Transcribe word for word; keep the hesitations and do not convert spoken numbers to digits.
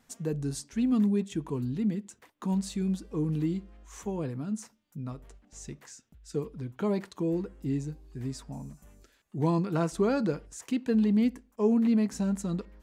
that the stream on which you call limit consumes only four elements, not six. So the correct code is this one. One last word, skip and limit only make sense on